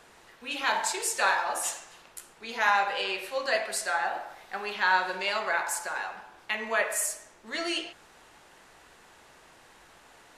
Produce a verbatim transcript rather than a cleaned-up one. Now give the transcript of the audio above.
We have two styles. We have a full diaper style and we have a male wrap style. And what's really